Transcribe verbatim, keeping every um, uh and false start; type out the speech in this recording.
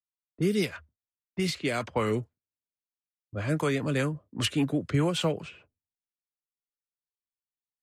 det der, det skal jeg prøve. Hvad han går hjem og laver? Måske en god pebersovs?